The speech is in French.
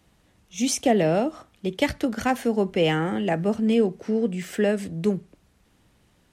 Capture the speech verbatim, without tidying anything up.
Jusqu'alors, les cartographes européens la bornaient au cours du fleuve Don.